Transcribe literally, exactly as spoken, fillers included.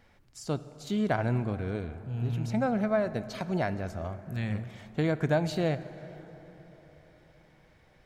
썼지라는 거를 음. 좀 생각을 해봐야 돼. 차분히 앉아서. 네. 저희가 그 당시에